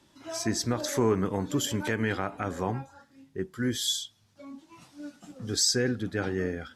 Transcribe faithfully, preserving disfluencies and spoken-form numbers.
Ces smartphones ont tous une caméra avant et plus de celle de derrière.